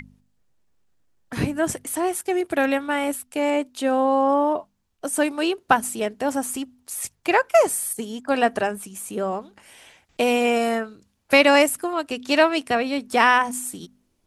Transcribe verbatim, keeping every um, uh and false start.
Ay, no sé, ¿sabes qué? Mi problema es que yo soy muy impaciente, o sea, sí, sí, creo que sí con la transición, em, pero es como que quiero mi cabello ya así.